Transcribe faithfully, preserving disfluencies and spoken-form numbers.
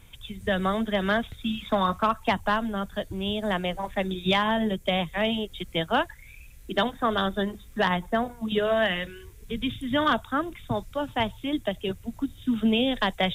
qui se demandent vraiment s'ils sont encore capables d'entretenir la maison familiale, le terrain, et cetera. Et donc, ils sont dans une situation où il y a euh, des décisions à prendre qui sont pas faciles parce qu'il y a beaucoup de souvenirs attachés